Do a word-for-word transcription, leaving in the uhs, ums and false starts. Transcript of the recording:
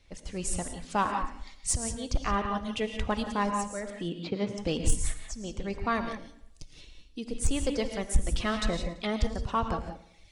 of three seventy-five, so I need to add one hundred twenty-five square feet to this space to meet the requirement. You can see the difference in the counter and in the pop-up.